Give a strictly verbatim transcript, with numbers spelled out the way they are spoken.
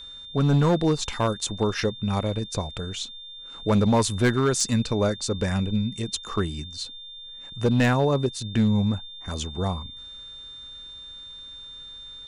When the noblest hearts worship not at its altars, when the most vigorous intellects abandon its creeds, the knell of its doom has rung.